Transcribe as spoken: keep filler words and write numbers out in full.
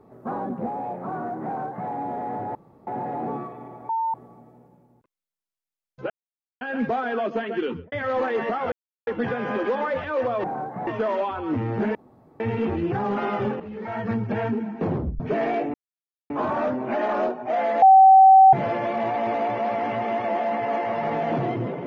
And by Los Angeles, A R L A proudly presents the Roy Elwell Show on eleven ten K R L A.